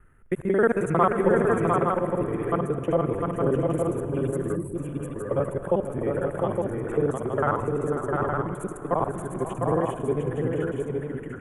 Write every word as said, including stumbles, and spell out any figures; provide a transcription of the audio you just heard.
The earth is not the earth is not the jungle for but to cultivate or cultivate is the ground, is the ground, is the crops which nourish the future.